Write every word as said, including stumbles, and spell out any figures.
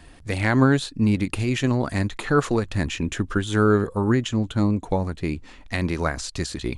The hammers need occasional and careful attention to preserve original tone quality and elasticity.